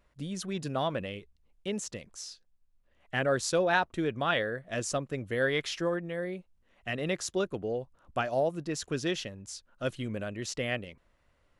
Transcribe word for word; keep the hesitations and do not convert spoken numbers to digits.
These we denominate instincts, and are so apt to admire as something very extraordinary and inexplicable by all the disquisitions of human understanding.